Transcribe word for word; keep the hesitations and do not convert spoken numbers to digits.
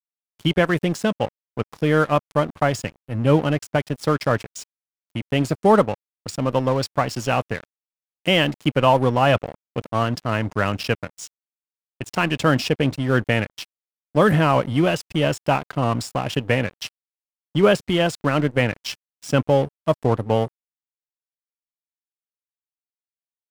Keep everything simple with clear upfront pricing and no unexpected surcharges. Keep things affordable with some of the lowest prices out there. And keep it all reliable with on-time ground shipments. It's time to turn shipping to your advantage. Learn how at U S P S dot com slash advantage. U S P S Ground Advantage. Simple, affordable,